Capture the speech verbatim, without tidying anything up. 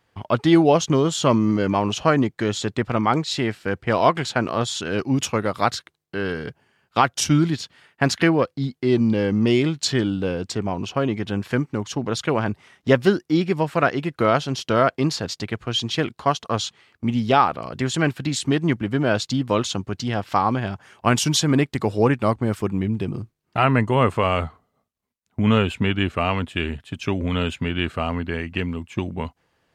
Og det er jo også noget, som Magnus Heunickes departementschef Per Ockels, han også øh, udtrykker ret, øh, ret tydeligt. Han skriver i en øh, mail til, øh, til Magnus Heunicke den femtende oktober, der skriver han: Jeg ved ikke, hvorfor der ikke gøres en større indsats. Det kan potentielt koste os milliarder. Og det er jo simpelthen, fordi smitten jo bliver ved med at stige voldsomt på de her farme her. Og han synes simpelthen ikke, det går hurtigt nok med at få den inddæmmet. Nej, man går jo fra hundrede smittede farme til, til to hundrede smittede farme der igennem oktober.